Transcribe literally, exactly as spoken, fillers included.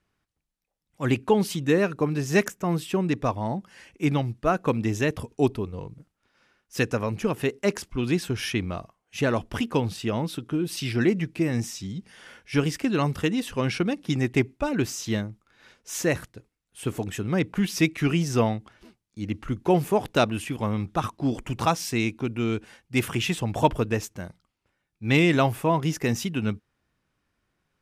On les considère comme des extensions des parents et non pas comme des êtres autonomes. Cette aventure a fait exploser ce schéma. J'ai alors pris conscience que si je l'éduquais ainsi, je risquais de l'entraîner sur un chemin qui n'était pas le sien. Certes, ce fonctionnement est plus sécurisant. Il est plus confortable de suivre un parcours tout tracé que de défricher son propre destin. Mais l'enfant risque ainsi de ne